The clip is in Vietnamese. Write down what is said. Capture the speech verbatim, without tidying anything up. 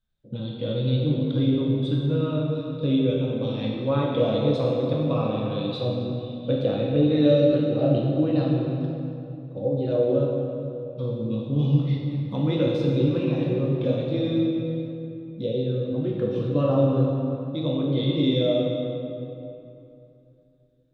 Rồi, trời nghe cái cuộc thi luôn, học sinh nó thi rồi làm bài quá trời, cái xong phải chấm bài, rồi xong phải chạy mấy cái ờ, kết quả điểm cuối năm, khổ gì đâu á. Ừ, mà cũng không biết, không biết là xin nghỉ mấy ngày được không trời chứ, vậy rồi không biết trụ được bao lâu nữa, chứ còn bên nhỉ thì ờ,